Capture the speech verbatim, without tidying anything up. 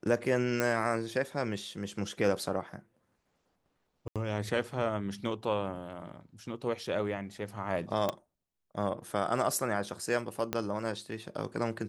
لكن آه، شايفها مش مش مشكلة بصراحة. يعني شايفها مش نقطة مش نقطة وحشة قوي، يعني شايفها عادي. اه اه، فانا اصلا يعني شخصيا بفضل لو انا هشتري شقة او كده ممكن